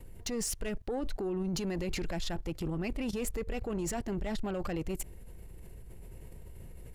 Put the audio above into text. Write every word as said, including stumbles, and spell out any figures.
ce spre pod, cu o lungime de circa șapte kilometri, este preconizat în preajma localității